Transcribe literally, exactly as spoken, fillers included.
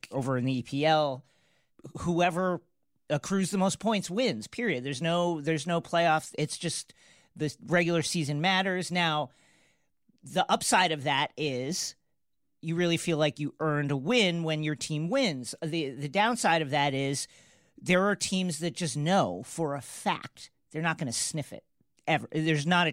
over in the E P L, whoever accrues the most points wins, period. There's no there's no playoffs. It's just the regular season matters. Now, the upside of that is you really feel like you earned a win when your team wins. The the downside of that is there are teams that just know for a fact they're not going to sniff it ever. There's not a